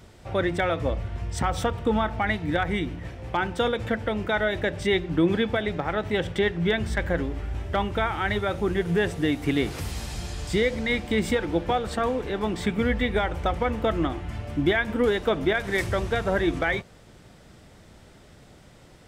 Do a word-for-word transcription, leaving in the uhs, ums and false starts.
परिचालक शाश्वत कुमार पाणिग्राही पांच लाख टंकार एक चेक डुंगरीपाली भारतीय स्टेट बैंक शाखारू टंका आनिबाकू निर्देश देइथिले। चेक नहीं कैशियर गोपाल साहू एवं सिक्यूरीटी गार्ड तपन कर्ण बैंक रु एक बैग रे टंका धरी बाइक